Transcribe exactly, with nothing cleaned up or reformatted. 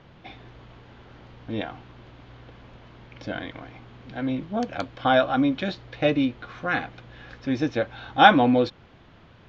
Yeah. So anyway, I mean, what a pile. I mean, just petty crap. So he sits there. I'm almost